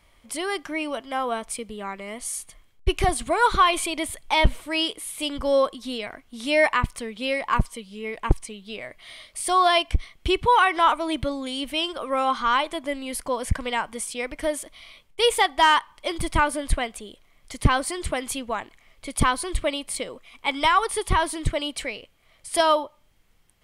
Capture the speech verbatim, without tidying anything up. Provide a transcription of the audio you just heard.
do agree with Noah, to be honest. Because Royal High say this every single year. Year after year after year after year. So like, people are not really believing Royal High that the musical is coming out this year. Because they said that in two thousand twenty, two thousand twenty-one, two thousand twenty-two. And now it's two thousand twenty-three. So